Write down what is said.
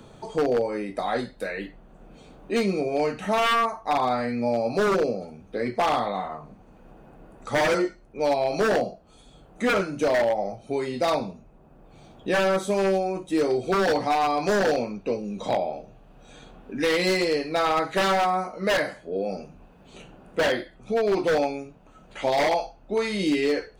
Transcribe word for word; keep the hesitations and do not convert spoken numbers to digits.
賠底地，因為他愛我們的巴郎，佢我們跟着回動，耶穌就和他們同扛，你那家滅火，被互動他歸於